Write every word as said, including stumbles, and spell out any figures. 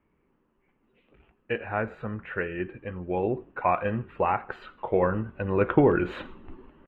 It has some trade in wool, cotton, flax, corn and liqueurs.